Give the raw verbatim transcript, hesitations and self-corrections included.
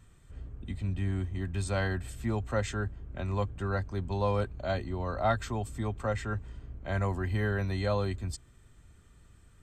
You can do your desired fuel pressure and look directly below it at your actual fuel pressure. And over here in the yellow, you can see